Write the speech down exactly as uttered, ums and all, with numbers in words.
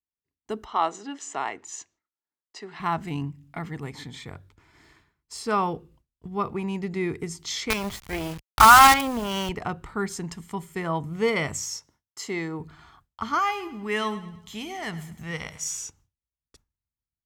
the positive sides to having a relationship. So what we need to do is change the I need a person to fulfill this to I will give this.